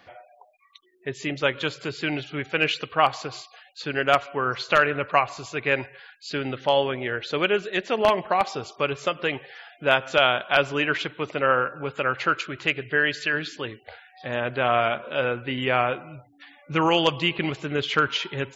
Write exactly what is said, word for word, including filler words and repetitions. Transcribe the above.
It seems like just as soon as we finish the process, soon enough we're starting the process again soon the following year. So it is it's a long process, but it's something that uh, as leadership within our within our church, we take it very seriously. And uh, uh, the uh, the role of deacon within this church, it's